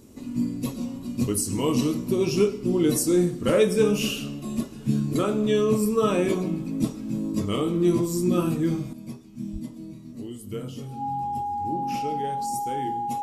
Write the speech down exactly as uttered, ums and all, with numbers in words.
Быть может, тоже улицей пройдешь, но не узнаю, но не узнаю. Пусть даже в двух шагах стою.